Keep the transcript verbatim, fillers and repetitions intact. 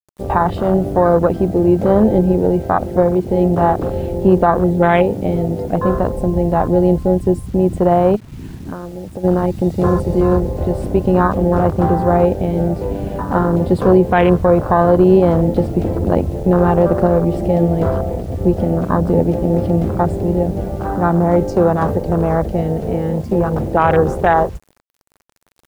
passion for what he believed in, and he really fought for everything that he thought was right, and I think that's something that really influences me today. Um, and it's something that I continue to do, just speaking out on what I think is right, and um, just really fighting for equality, and just be, like, no matter the color of your skin, like, we can all do everything we can possibly do. And I'm married to an African American and two young daughters that